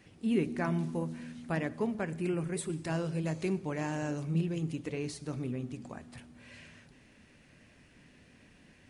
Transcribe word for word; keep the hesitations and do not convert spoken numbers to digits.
y de campo para compartir los resultados de la temporada dos mil veintitrés dos mil veinticuatro.